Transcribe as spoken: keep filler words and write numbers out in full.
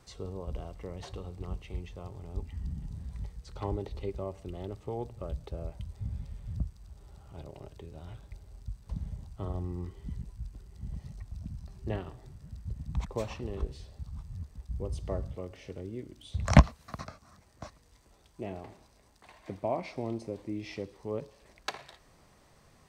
swivel adapter. I still have not changed that one out. It's common to take off the manifold, but uh, I don't want to do that. Um, now, the question is, what spark plug should I use? Now, the Bosch ones that these ship with